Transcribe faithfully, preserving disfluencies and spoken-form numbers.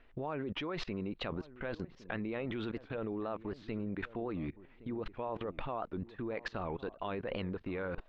While rejoicing in each other's presence, and the angels of eternal love were singing before you, you were farther apart than two exiles at either end of the earth.